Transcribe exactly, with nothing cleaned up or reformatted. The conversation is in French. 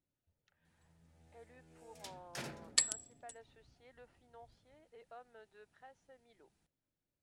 Élu pour un principal associé, le financier et homme de presse Milo.